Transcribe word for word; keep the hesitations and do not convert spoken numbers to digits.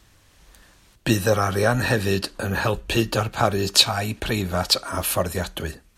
Bydd yr arian hefyd yn helpu darparu tai preifat a fforddiadwy.